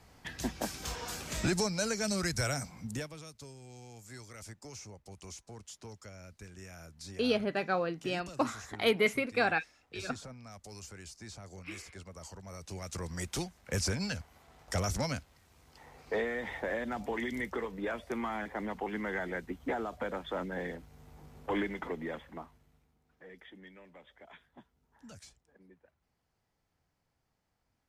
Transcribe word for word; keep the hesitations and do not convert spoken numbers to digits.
Λοιπόν, έλεγα νωρίτερα, διάβαζα το βιογραφικό σου από το sportstoka.gr. Y ya se te acabó el tiempo. Es decir, que ahora. Εσύ σαν ποδοσφαιριστής αγωνίστηκες με τα χρώματα του Ατρομήτου, έτσι δεν είναι? Καλά θυμάμαι. Ε, ένα πολύ μικρό διάστημα, είχα μια πολύ μεγάλη ατυχία, αλλά πέρασαν ε, πολύ μικρό διάστημα. Έξι μηνών βασικά. Εντάξει.